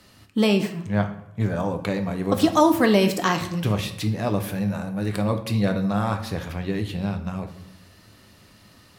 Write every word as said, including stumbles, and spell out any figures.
leven. Ja, jawel, oké. Okay, maar je wordt... Of je overleeft eigenlijk. Toen was je tien, elf. En, maar je kan ook tien jaar daarna zeggen van jeetje, ja, nou...